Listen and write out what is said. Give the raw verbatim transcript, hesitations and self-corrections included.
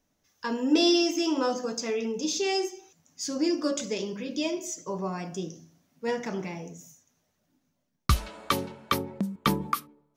amazing mouth-watering dishes. So we'll go to the ingredients of our day. Welcome guys.